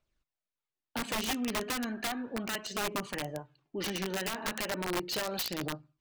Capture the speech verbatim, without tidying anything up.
Afegiu-hi de tant en tant un raig d'aigua freda, us ajudarà a caramel·litzar la ceba.